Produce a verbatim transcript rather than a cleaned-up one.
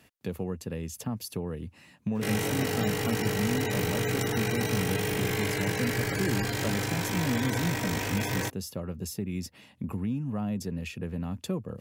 Before today's top story, more than twenty-five hundred new electric vehicles have been approved by the Taxing and Limousine Commission since the start of the city's Green Rides initiative in October.